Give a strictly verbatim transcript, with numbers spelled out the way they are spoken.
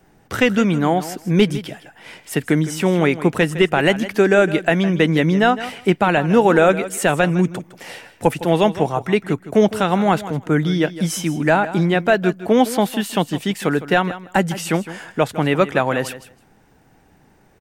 Prédominance médicale. Cette commission est coprésidée par l'addictologue Amine Benyamina et par la neurologue Servane Mouton. Profitons-en pour rappeler que, contrairement à ce qu'on peut lire ici ou là, il n'y a pas de consensus scientifique sur le terme addiction lorsqu'on évoque la relation.